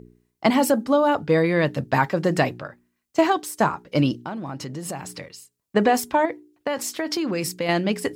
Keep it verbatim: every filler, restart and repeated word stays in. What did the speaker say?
and has a blowout barrier at the back of the diaper to help stop any unwanted disasters. The best part? That stretchy waistband makes it